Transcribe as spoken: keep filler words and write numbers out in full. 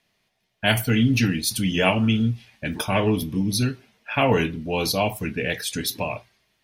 After injuries to Yao Ming and Carlos Boozer, Howard was offered the extra spot.